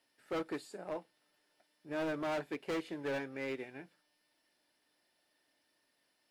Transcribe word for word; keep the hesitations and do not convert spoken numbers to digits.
focus cell, another modification that I made in it.